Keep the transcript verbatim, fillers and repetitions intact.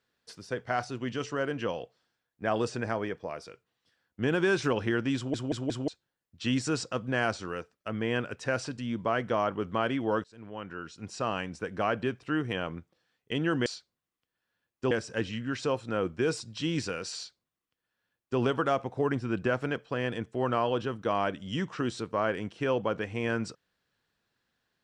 It's the same passage we just read in Joel. Now listen to how he applies it. Men of Israel, hear these words. Jesus of Nazareth, a man attested to you by God with mighty works and wonders and signs that God did through him in your midst. As you yourself know, this Jesus, delivered up according to the definite plan and foreknowledge of God, you crucified and killed by the hands